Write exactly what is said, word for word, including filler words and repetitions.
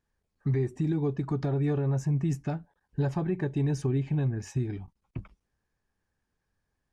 De estilo gótico tardío renacentista, la fábrica tiene su origen en el siglo.